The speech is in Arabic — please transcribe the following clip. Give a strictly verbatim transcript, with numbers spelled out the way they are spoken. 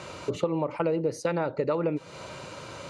يوصلوا للمرحلة دي، بس أنا كدولة